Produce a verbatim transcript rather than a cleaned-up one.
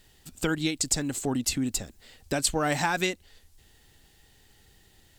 thirty-eight to ten to forty-two to ten. That's where I have it.